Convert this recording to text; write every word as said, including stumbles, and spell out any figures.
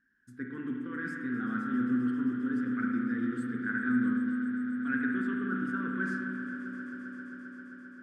este, conductores que en la base hay otros dos conductores y a partir de ahí los esté cargando para que todo sea automatizado, pues.